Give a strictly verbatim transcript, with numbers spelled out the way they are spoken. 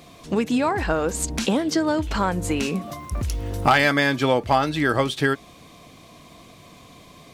with your host, Angelo Ponzi. I am Angelo Ponzi, your host here.